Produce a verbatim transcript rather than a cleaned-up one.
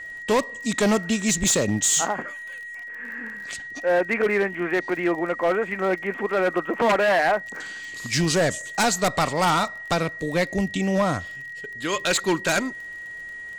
Tot i que no et diguis Vicenç. Ah. Uh, digue-li a en Josep que digui alguna cosa, si no d'aquí ens fotrà de tots a fora, eh? Josep, has de parlar per poder continuar. Jo, escoltant,